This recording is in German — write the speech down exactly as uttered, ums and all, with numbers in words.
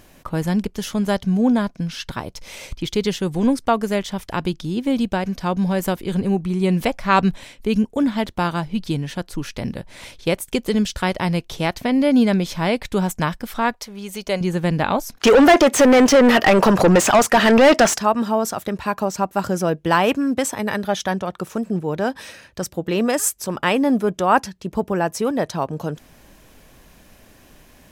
Häusern gibt es schon seit Monaten Streit. Die städtische Wohnungsbaugesellschaft A B G will die beiden Taubenhäuser auf ihren Immobilien weghaben, wegen unhaltbarer hygienischer Zustände. Jetzt gibt es in dem Streit eine Kehrtwende. Nina Michalk, du hast nachgefragt, wie sieht denn diese Wende aus? Die Umweltdezernentin hat einen Kompromiss ausgehandelt. Das Taubenhaus auf dem Parkhaus Hauptwache soll bleiben, bis ein anderer Standort gefunden wurde. Das Problem ist, zum einen wird dort die Population der Tauben kontrolliert.